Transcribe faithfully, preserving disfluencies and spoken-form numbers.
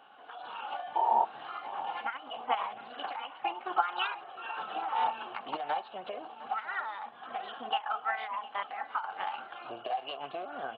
Now you said, did you get your ice cream coupon yet? You got an ice cream too? Yeah, that you can get over at the Bear Paw thing. Did Dad get one too? Or?